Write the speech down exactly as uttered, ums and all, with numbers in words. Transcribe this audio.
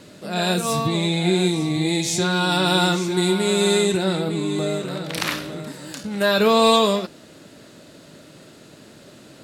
از پیشم میمیرم من، نرو